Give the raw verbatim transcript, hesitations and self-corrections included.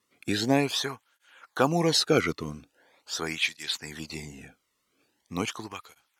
И, зная все, кому расскажет он свои чудесные видения? Ночь глубока.